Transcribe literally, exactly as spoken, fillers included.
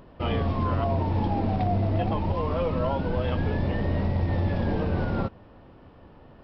If I'm pulling over all the way, I'm